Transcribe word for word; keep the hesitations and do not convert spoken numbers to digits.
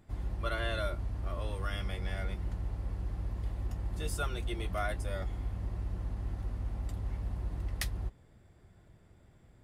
But I had a, a old Ram McNally. Just something to get me by till.